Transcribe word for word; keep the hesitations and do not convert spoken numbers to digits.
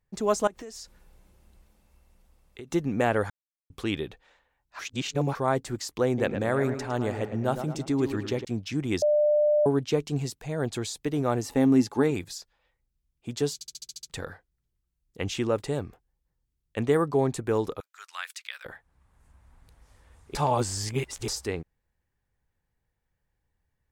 to us like this? It didn't matter how he pleaded. Hishnoma tried to explain that marrying Tanya had nothing to do with rejecting Judaism or rejecting his parents or spitting on his family's graves. He just loved her, and she loved him, and they were going to build a good life together. It was disgusting.